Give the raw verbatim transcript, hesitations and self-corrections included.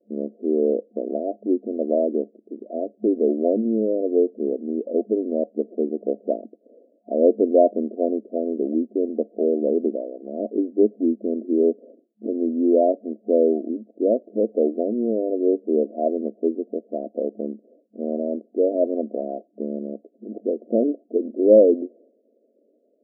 And here, the last weekend of August is actually the one-year anniversary of me opening up the physical shop. I opened up in twenty twenty, the weekend before Labor Day, and that is this weekend here in the U S, and so we just hit the one-year anniversary of having a physical shop open, and I'm still having a blast doing it. And so thanks to Greg